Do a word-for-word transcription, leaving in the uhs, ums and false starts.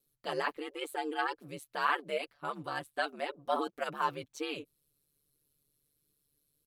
कलाकृति संग्रहक विस्तार देखि हम वास्तवमे बहुत प्रभावित छी।